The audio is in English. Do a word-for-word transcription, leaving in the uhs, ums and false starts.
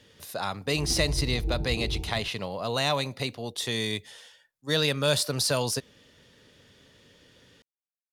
um, being sensitive but being educational, allowing people to really immerse themselves